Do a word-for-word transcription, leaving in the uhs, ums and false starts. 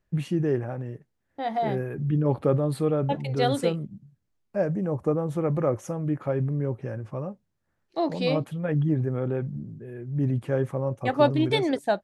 bir şey değil hani. He he. E, bir noktadan sonra Sakıncalı değil. dönsem, he, bir noktadan sonra bıraksam bir kaybım yok yani falan. Onun Okey. hatırına girdim öyle, e, bir iki ay falan takıldım Yapabildin biraz. mi